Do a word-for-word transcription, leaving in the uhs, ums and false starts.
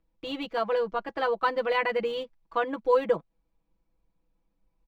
டிவிக்கு அவ்வளவு பக்கத்துல உட்கார்ந்து விளையாடாதடி, கண்ணு போயிடும்.